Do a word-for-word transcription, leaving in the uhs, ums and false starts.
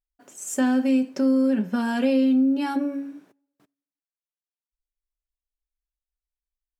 सवितुर्वरेण्यम्